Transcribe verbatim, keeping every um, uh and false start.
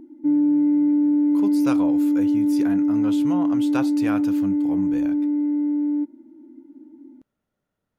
Kurz darauf erhielt sie ein Engagement am Stadttheater von Bromberg.